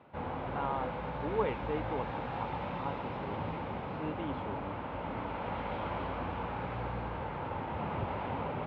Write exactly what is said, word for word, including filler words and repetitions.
那虎尾这一座城墙，它其实是隶属